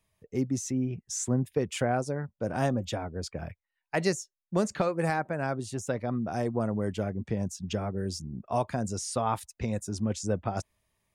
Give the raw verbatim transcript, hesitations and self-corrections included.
A B C slim fit trouser, but I am a joggers guy. I just, once COVID happened, I was just like, I'm, I want to wear jogging pants and joggers and all kinds of soft pants as much as I possibly